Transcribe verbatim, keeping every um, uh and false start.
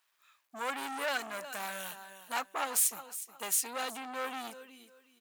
mórílé ọ̀nà tààrà lápá òsì tẹ̀síwájú lórí